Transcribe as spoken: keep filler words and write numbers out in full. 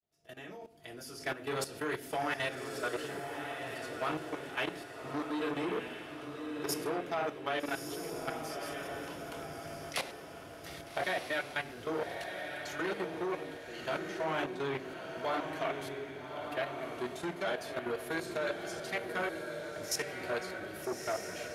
enamel, and this is going to give us a very fine atomization. It's a one point eight millimeter needle. This is all part of the wave management system. Okay, now to paint the door. It's really important that you don't try and do one coat. Okay, you're going to do two coats. You're going to do a first coat as a temp coat, and the second coat is going to be full coverage.